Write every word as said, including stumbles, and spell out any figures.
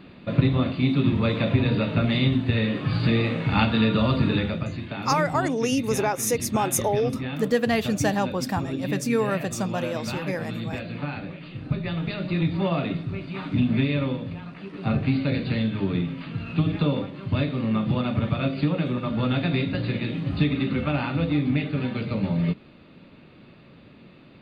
Primo Akito vuoi capire esattamente se ha delle doti, delle capacità. Our, our lead was about six months old. The divination said help was coming. If it's you or if it's somebody else, you're here anyway. Poi piano piano tiri fuori il vero artista che c'è in lui. Tutto poi con una buona preparazione, con una buona gavetta, cerchi, cerchi di prepararlo e di metterlo in questo mondo.